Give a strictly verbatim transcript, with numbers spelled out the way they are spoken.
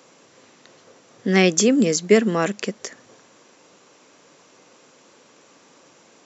найди мне сбермаркет